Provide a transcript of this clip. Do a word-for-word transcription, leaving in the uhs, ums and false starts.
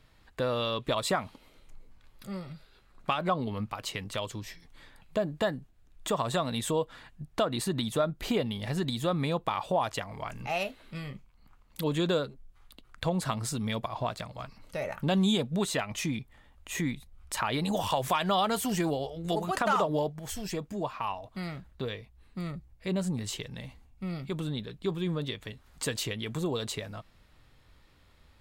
的表象，嗯，把让我们把钱交出去，但但就好像你说，到底是理专骗你，还是理专没有把话讲完？哎、欸，嗯，我觉得通常是没有把话讲完。对啦，那你也不想去去查验，你我好烦哦、喔，那数学我我看不懂，我数学不好，嗯，对，嗯，哎、欸，那是你的钱呢、欸，嗯，又不是你的，又不是运分姐的钱，也不是我的钱呢、啊。